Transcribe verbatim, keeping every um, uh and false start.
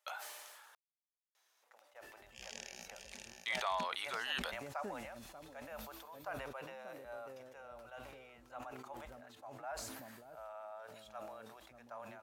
遇到一个日本yang pertama ya, kerana berturutan daripada uh, kita melalui zaman covid sembilan belas uh, selama dua tiga tahun yang